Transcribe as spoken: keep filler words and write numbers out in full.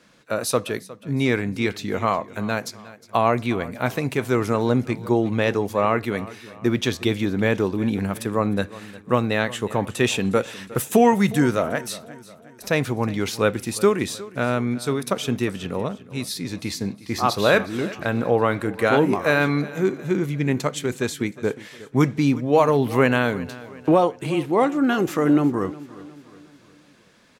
a subject near and dear to your heart, and that's arguing. I think if there was an Olympic gold medal for arguing, they would just give you the medal. They wouldn't even have to run the run the actual competition. But before we do that, it's time for one of your celebrity stories. Um, so we've touched on David Ginola. He's he's a decent decent Absolutely. celeb, and all-round good guy. Um, who who have you been in touch with this week that would be world renowned? Well, he's world renowned for a number of